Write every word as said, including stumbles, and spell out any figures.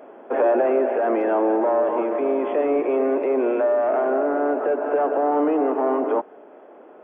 فليس من الله في شيء إلا أن تتقوا منهم